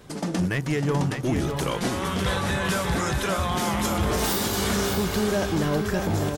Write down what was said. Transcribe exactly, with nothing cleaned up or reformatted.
Nedjeljom ujutro. Nedjeljom ujutro. Kultura, nauka,